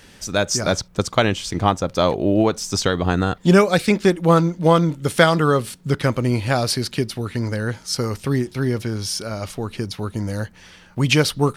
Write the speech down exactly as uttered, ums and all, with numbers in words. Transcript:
So that's yeah. that's that's quite an interesting concept. Uh, what's the story behind that? You know, I think that one one the founder of the company has his kids working there. So three three of his uh, four kids working there. We just work